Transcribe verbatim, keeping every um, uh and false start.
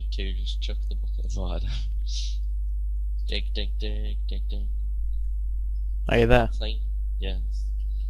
Okay, just chuck the bucket of water. Dig, dig, dig, dig, dig. Are you there? Like, yes.